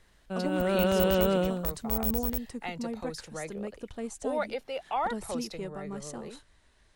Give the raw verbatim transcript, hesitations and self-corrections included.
Uh, uh, tomorrow morning to cook my breakfast and make the place tidy. Or if they are posting regularly,